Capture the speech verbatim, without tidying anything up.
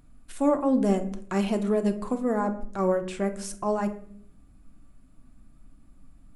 For all that, I had rather cover up our tracks all I